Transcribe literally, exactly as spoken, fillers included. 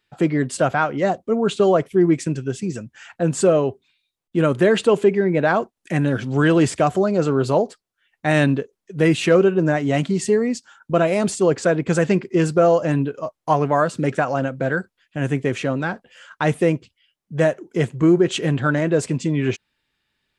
figured stuff out yet, but we're still like three weeks into the season. And so, you know, they're still figuring it out and they're really scuffling as a result. And they showed it in that Yankee series, but I am still excited because I think Isbell and Olivares make that lineup better. And I think they've shown that. I think that if Bubic and Hernandez continue to